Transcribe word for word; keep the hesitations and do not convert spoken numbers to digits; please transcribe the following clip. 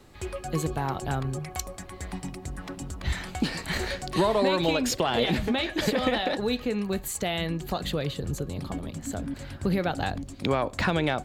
is about um, Rod Oram will explain. Yeah, making sure that we can withstand fluctuations in the economy. So we'll hear about that. Well, coming up